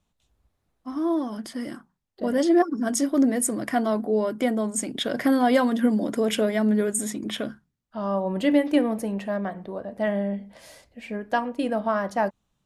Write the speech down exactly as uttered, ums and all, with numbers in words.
哦，这样，我在对，这边好像几乎都没怎么看到过电动自行车，看到要么就是摩托车，要么就是自行车。啊、我们这边电动自行车还蛮多的，但是就是当地的话，价格。